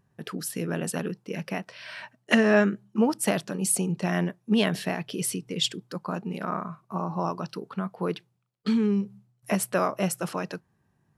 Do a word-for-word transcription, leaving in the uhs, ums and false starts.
húsz évvel ezelőttieket. Módszertani szinten milyen felkészítést tudtok adni a, a hallgatóknak, hogy ezt a, ezt a fajta